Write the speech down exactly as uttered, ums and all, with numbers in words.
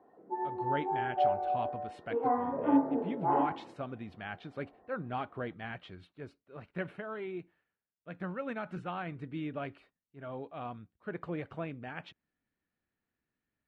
a great match on top of a spectacle. And if you've watched some of these matches, like, they're not great matches. Just, like, they're very, like, they're really not designed to be, like, you know, um, critically acclaimed matches.